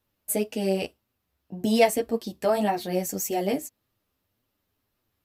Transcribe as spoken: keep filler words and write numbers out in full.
Sé que vi hace poquito en las redes sociales